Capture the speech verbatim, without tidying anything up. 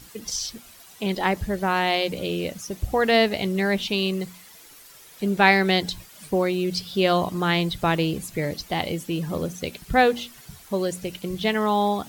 and I provide a supportive and nourishing environment for you to heal mind, body, spirit. That is the holistic approach. Holistic in general